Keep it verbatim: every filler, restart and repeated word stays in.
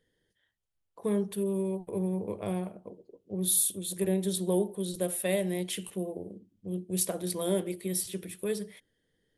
quanto o, a- os, os grandes loucos da fé, né? Tipo o, o Estado Islâmico e esse tipo de coisa.